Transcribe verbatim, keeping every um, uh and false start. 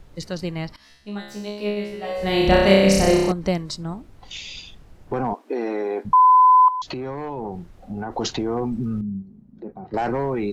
estos diners. Imagine que la Generalitat estareu contents, no? Bueno, eh, qüestió, una qüestió de parlar-ho i